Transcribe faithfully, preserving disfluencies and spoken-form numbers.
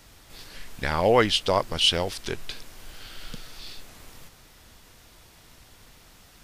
Now, I always thought myself that